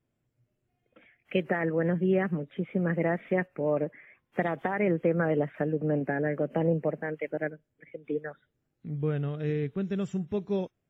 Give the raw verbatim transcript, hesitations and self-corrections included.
¿Qué tal? Buenos días. Muchísimas gracias por tratar el tema de la salud mental, algo tan importante para los argentinos. Bueno, eh, cuéntenos un poco